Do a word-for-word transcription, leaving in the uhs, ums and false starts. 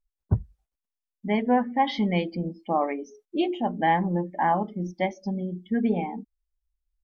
They were fascinating stories; each of them lived out his destiny to the end.